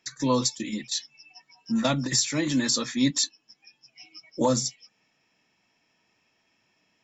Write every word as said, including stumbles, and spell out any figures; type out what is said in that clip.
close to it, that the strangeness of it was